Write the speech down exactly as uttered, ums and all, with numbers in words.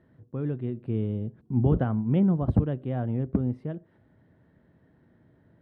pueblo que, que bota menos basura que a nivel provincial.